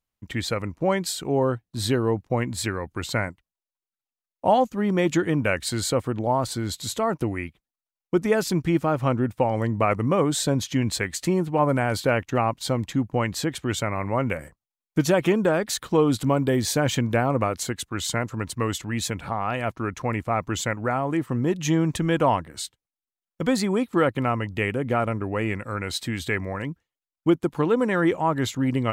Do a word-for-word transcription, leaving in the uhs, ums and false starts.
two seven points, or zero point zero percent. All three major indexes suffered losses to start the week, with the S and P five hundred falling by the most since June sixteenth, while the Nasdaq dropped some two point six percent on Monday. The tech index closed Monday's session down about six percent from its most recent high after a twenty-five percent rally from mid-June to mid-August. A busy week for economic data got underway in earnest Tuesday morning, with the preliminary August reading on